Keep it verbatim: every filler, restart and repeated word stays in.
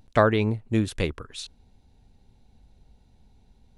Starting newspapers.